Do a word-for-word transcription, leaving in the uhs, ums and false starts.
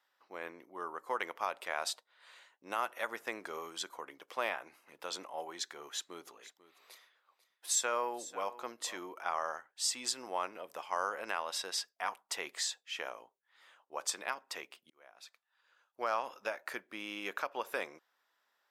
When we're recording a podcast, not everything goes according to plan. It doesn't always go smoothly. So, so welcome well, to our Season one of the Horror Analysis Outtakes show. What's an outtake, you ask? Well, that could be a couple of things.